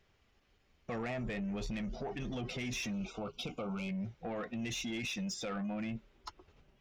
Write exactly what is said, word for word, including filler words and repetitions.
Barrambin was an important location for Kippa Ring, or initiation ceremony.